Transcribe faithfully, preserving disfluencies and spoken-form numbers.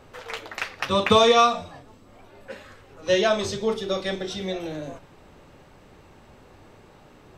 Do doja dhe jam i sigurt që do kem pëlqimin